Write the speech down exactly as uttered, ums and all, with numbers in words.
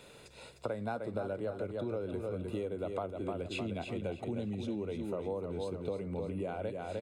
Trainato dalla riapertura delle frontiere da parte della Cina ed alcune misure in favore del settore immobiliare,